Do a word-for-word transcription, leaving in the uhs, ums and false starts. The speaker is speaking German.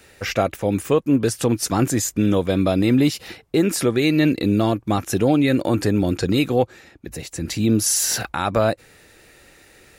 Statt vom vierten bis zum zwanzigsten November, nämlich in Slowenien, in Nordmazedonien und in Montenegro mit sechzehn Teams, aber